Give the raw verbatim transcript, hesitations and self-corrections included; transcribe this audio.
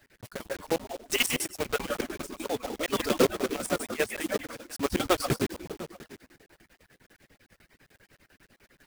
десять секунд, ну, минута до демонстрации, я стою, смотрю, как все стоит.